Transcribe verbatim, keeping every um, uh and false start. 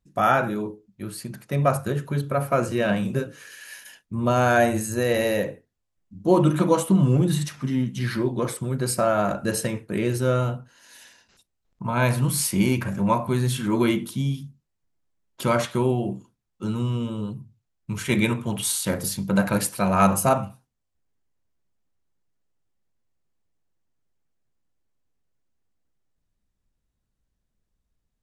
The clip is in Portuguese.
Paro, eu, eu sinto que tem bastante coisa para fazer ainda, mas é. Pô, duro que eu gosto muito desse tipo de, de jogo, gosto muito dessa, dessa empresa, mas não sei, cara, tem uma coisa nesse jogo aí que, que eu acho que eu, eu não, não cheguei no ponto certo, assim, pra dar aquela estralada, sabe?